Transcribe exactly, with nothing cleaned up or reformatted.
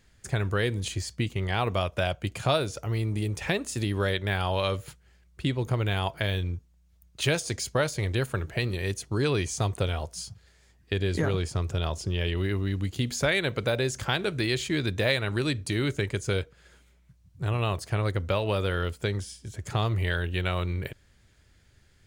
it's kind of brave that she's speaking out about that, because I mean the intensity right now of people coming out and just expressing a different opinion, it's really something else. It is yeah. really something else. And yeah, we, we we keep saying it, but that is kind of the issue of the day. And I really do think it's a, I don't know, it's kind of like a bellwether of things to come here, you know, and